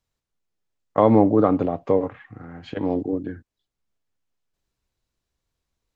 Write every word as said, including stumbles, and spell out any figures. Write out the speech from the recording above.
اه، موجود عند العطار، آه، شيء موجود يعني.